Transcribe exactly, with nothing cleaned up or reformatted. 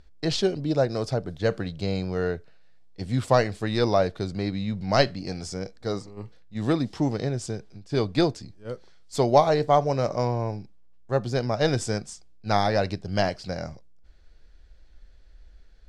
it shouldn't be like no type of Jeopardy game where if you fighting for your life because maybe you might be innocent because mm-hmm. you really proven innocent until guilty. Yep. So why, if I want to um, represent my innocence, nah, I got to get the max now.